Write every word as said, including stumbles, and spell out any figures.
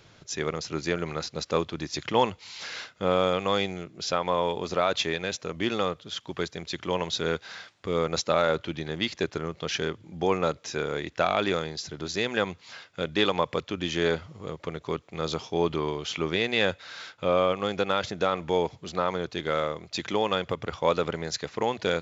severnem Sredozemlju nastal tudi ciklon. No in samo ozračje je nestabilno, skupaj s tem ciklonom se nastajajo tudi nevihte, trenutno še bolj nad Italijo in Sredozemljem, deloma pa tudi že ponekod na zahodu Slovenije. No in današnji dan bo v znamenju tega ciklona in pa prehoda vremenske fronte,